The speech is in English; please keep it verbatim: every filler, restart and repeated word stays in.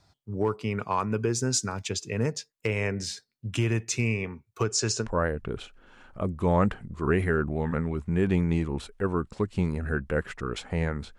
working on the business, not just in it, and get a team, put systems. Proprietress, a gaunt, gray-haired woman with knitting needles ever clicking in her dexterous hands,